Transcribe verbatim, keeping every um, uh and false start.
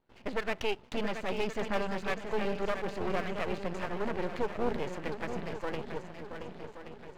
Es verdad que quienes hayáis estado en esta coyuntura, pues seguramente habéis pensado, bueno, pero ¿qué ocurre si te estás en el colegio?